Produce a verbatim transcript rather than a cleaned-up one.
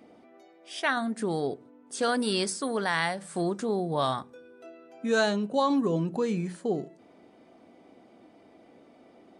上主，求你速来扶助我。愿光荣归于父，